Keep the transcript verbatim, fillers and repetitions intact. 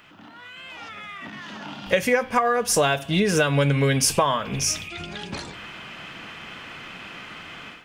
If you have power-ups left, use them when the moon spawns.